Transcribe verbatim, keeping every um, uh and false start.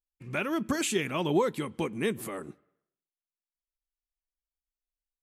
Better appreciate all the work you're putting in, Fern.